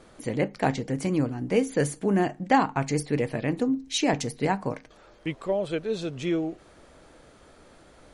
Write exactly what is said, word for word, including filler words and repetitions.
Înțelept ca cetățenii olandezi să spună da acestui referendum și acestui acord. Because it is a due